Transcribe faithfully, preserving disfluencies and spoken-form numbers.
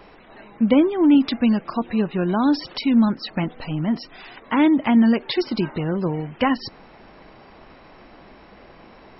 Then you'll need to bring a copy of your last two months' rent payments and an electricity bill or gas